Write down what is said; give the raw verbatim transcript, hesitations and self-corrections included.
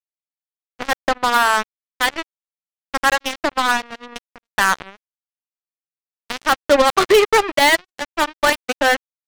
lahat ng mga halos karamihan sa mga naninig ng tao, I have to walk away from them at some point because